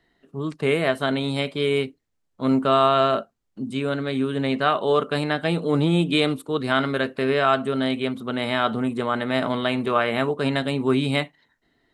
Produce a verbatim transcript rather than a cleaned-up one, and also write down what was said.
Full थे, ऐसा नहीं है कि उनका जीवन में यूज नहीं था। और कहीं ना कहीं उन्हीं गेम्स को ध्यान में रखते हुए आज जो नए गेम्स बने हैं आधुनिक जमाने में ऑनलाइन जो आए हैं, वो कहीं ना कहीं वही हैं